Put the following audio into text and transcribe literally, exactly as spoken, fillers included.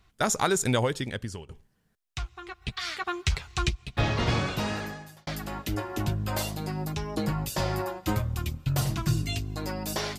Das alles in der heutigen Episode.